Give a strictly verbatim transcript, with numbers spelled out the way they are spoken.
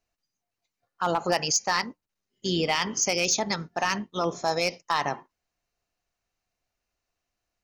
A l'Afganistan i Iran segueixen emprant l'alfabet àrab.